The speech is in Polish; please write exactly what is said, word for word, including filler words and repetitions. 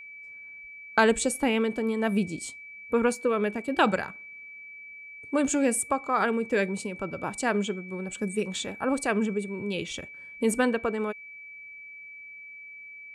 ale przestajemy to nienawidzić. Po prostu mamy takie, dobra, mój brzuch jest spoko, ale mój tyłek mi się nie podoba. Chciałabym, żeby był na przykład większy, albo chciałabym, żeby był mniejszy, więc będę podejmować